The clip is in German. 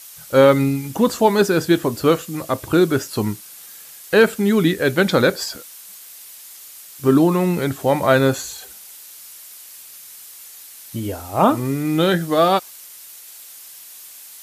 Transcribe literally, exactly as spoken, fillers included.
Ähm, Kurzform ist, es wird vom zwölften April bis zum elften Juli Adventure Labs Belohnungen in Form eines Ja. Nicht wahr?